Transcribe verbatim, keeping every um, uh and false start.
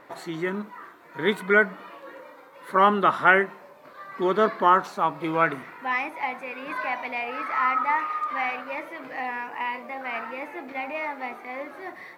oxygen rich blood from the heart to other parts of the body. Veins, arteries, capillaries are the various uh, are the various blood vessels